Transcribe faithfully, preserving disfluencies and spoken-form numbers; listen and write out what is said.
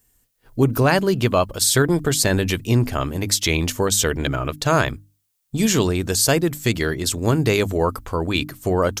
would gladly give up a certain percentage of income in exchange for a certain amount of time. Usually, the cited figure is one day of work per week for a